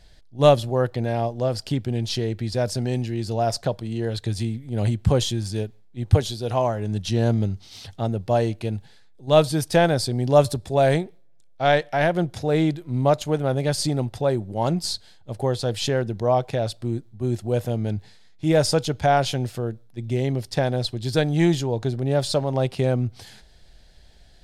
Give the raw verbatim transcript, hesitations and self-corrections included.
loves working out, loves keeping in shape. He's had some injuries the last couple of years because he, you know, he pushes it. He pushes it hard in the gym and on the bike, and loves his tennis. I mean, he loves to play. I, I haven't played much with him. I think I've seen him play once. Of course, I've shared the broadcast booth, booth with him, and he has such a passion for the game of tennis, which is unusual because when you have someone like him